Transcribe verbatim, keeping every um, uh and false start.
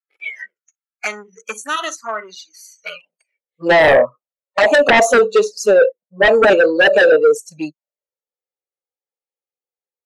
And it's not as hard as you think. No. I think also just to, one way to look at it is to be